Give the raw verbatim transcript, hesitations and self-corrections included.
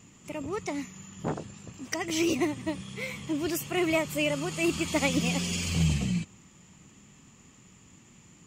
Это работа? Как же я буду справляться, и работа, и питание?